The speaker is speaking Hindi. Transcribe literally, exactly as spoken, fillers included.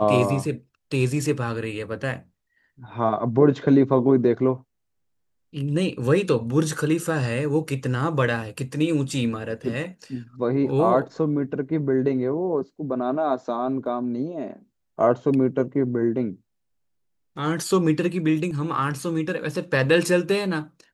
तेजी हाँ। से तेजी से भाग रही है, पता है। हाँ, अब बुर्ज खलीफा को ही देख लो। नहीं, वही तो बुर्ज खलीफा है, वो कितना बड़ा है, कितनी ऊंची इमारत कि है वही वो। आठ सौ मीटर की बिल्डिंग है वो, उसको बनाना आसान काम नहीं है। आठ सौ मीटर की बिल्डिंग। आठ सौ मीटर की बिल्डिंग, हम आठ सौ मीटर ऐसे पैदल चलते हैं ना,